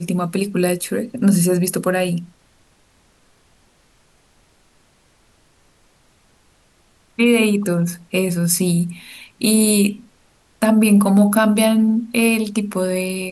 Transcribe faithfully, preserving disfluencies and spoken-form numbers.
última película de Shrek. No sé si has visto por ahí. Videitos, eso sí. Y también cómo cambian el tipo de